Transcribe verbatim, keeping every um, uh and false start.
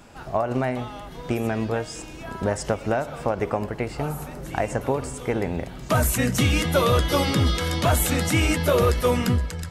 All my team members, best of luck for the competition. I support Skill India. बस जीतो तुम, बस जीतो तुम.